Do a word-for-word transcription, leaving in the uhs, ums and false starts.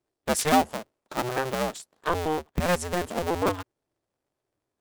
بسیار خوب، کاملا درست. اما پرزیدنت اوباما